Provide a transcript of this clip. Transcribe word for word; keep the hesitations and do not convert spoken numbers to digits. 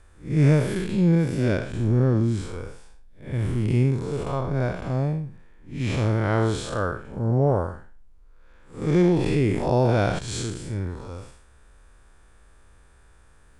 more. All that